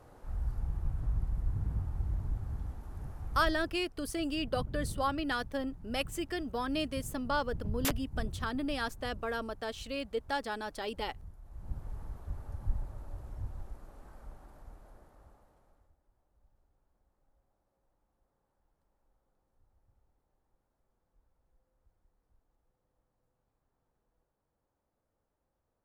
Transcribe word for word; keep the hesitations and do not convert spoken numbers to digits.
हालां के, तुसें गी डाक्टर स्वामीनाथन मैक्सिकन बौनें दे संभावत मुल्ल गी पन्छानने आस्तै बड़ा मता श्रेय दित्ता जाना चाहिदा ऐ।